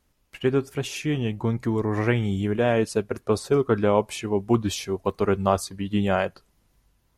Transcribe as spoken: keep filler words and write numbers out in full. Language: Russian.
Предотвращение гонки вооружений является предпосылкой для общего будущего, которое нас объединяет.